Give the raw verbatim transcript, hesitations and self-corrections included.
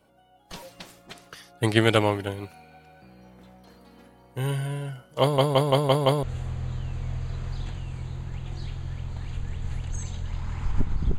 Dann gehen wir da mal wieder hin. Äh, oh, oh, oh, oh, oh.